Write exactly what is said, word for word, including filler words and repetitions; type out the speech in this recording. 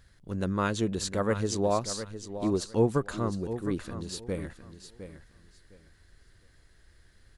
When the miser discovered his loss, he was overcome with grief and despair.